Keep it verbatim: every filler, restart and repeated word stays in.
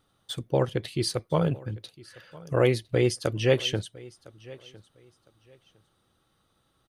supported his appointment, raised based objections.